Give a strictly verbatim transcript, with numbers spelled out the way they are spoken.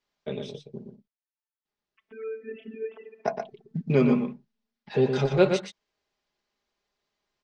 あの、あの、の、それ科学